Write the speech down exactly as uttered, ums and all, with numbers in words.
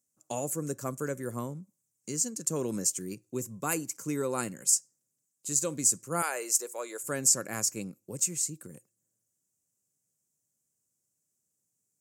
all from the comfort of your home, isn't a total mystery with Byte clear aligners. Just don't be surprised if all your friends start asking, "What's your secret?"